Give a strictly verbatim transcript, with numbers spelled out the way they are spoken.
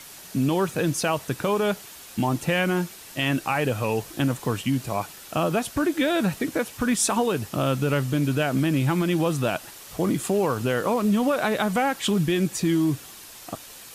North and South Dakota, Montana, and Idaho, and of course Utah. Uh, that's pretty good. I think that's pretty solid uh, that I've been to that many. How many was that? twenty-four there. Oh, and you know what? I, I've actually been to